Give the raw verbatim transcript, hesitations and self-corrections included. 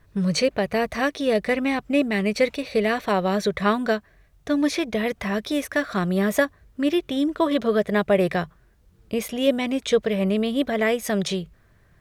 मुझे पता था कि अगर मैं अपने मैनेजर के खिलाफ आवाज उठाऊंगा, तो मुझे डर था कि इसका खामियाजा मेरी टीम को ही भुगतना पड़ेगा, इसलिए मैंने चुप रहने में ही भलाई समझी।